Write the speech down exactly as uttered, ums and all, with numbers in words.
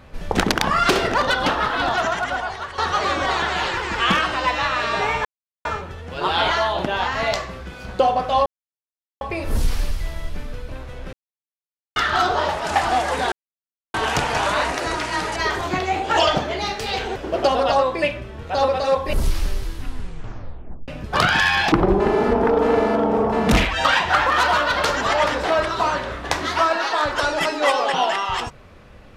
Ah, talaga. Wala. Wala. Toba to. Topic. Toba topic.